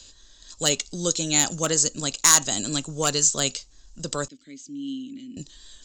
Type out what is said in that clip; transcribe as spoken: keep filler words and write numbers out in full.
like looking at what is it like Advent and like what is like the birth of Christ mean and